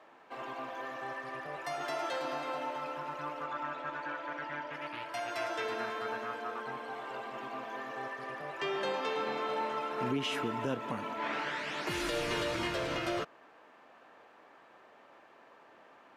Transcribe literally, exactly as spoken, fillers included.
विश्व दर्पण।